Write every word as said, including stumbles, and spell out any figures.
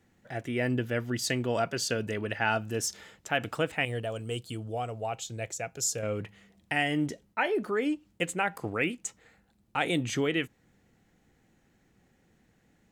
At the end of every single episode, they would have this type of cliffhanger that would make you want to watch the next episode. And I agree, it's not great. I enjoyed it.